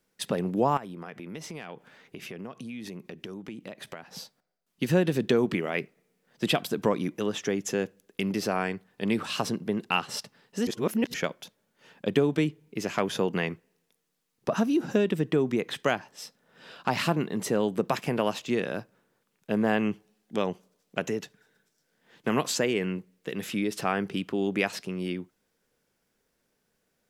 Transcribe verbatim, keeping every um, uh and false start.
explain why you might be missing out if you're not using Adobe Express. You've heard of Adobe, right? The chaps that brought you Illustrator, InDesign, and who hasn't been asked? Has this worth shopped? Adobe is a household name. But have you heard of Adobe Express? I hadn't until the back end of last year, and then, well, I did. Now, I'm not saying that in a few years' time people will be asking you,